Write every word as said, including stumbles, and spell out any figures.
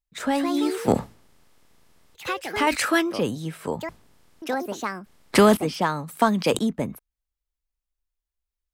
穿衣服。他穿着衣服。桌子上，桌子上放着一本